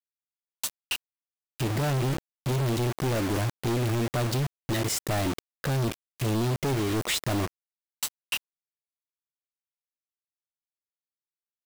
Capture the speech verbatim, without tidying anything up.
Egaari y'erangi erikwiragura eineho empagi nari stand kandi eine entebe y'okushutamaho.